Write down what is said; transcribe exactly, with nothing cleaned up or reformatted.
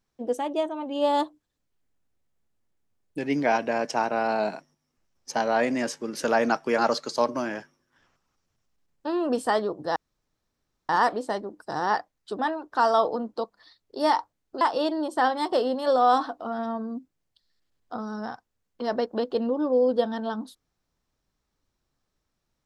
Tegas aja sama dia. Jadi nggak ada cara cara lain ya selain aku yang harus ke sono ya? Hmm, bisa juga. Bisa juga. Cuman kalau untuk ya lain misalnya kayak gini loh, um, uh, ya baik-baikin dulu, jangan langsung